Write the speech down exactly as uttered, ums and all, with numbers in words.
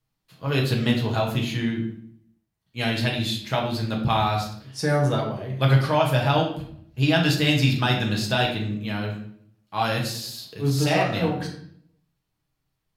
I mean, it's a mental health issue. You know, he's had his troubles in the past. It sounds that way. Like a cry for help. He understands he's made the mistake, and you know, oh, it's it's was sad now.